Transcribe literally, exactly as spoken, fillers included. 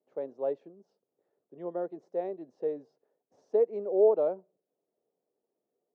translations. The New American Standard says, set in order